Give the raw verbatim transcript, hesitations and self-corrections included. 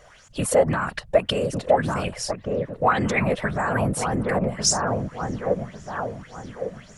He said not, but gazed at her face, wondering at her valiancy and goodness.